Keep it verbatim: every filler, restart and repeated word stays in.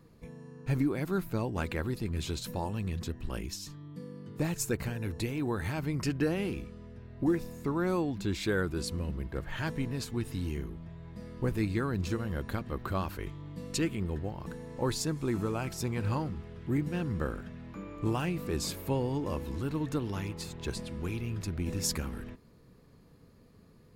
Have you ever felt like everything is just falling into place? That's the kind of day we're having today. We're thrilled to share this moment of happiness with you. Whether you're enjoying a cup of coffee, taking a walk, or simply relaxing at home, remember, life is full of little delights just waiting to be discovered.